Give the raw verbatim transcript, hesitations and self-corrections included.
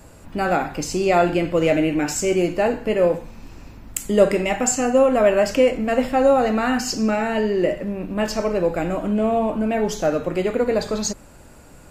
nada, que sí, alguien podía venir más serio y tal, pero lo que me ha pasado, la verdad es que me ha dejado además mal, mal sabor de boca, no, no, no me ha gustado, porque yo creo que las cosas